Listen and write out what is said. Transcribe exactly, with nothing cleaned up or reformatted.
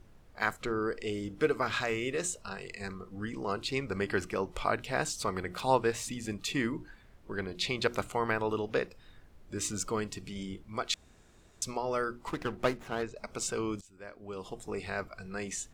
After a bit of a hiatus, I am relaunching the Makers Guild podcast, so I'm going to call this Season two. We're going to change up the format a little bit. This is going to be much smaller, quicker, bite-sized episodes that will hopefully have a nice